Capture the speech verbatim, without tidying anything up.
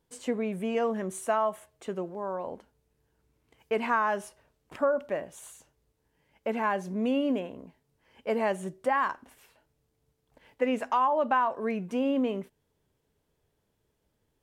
to reveal himself to the world. It has purpose. It has meaning. It has depth. That he's all about redeeming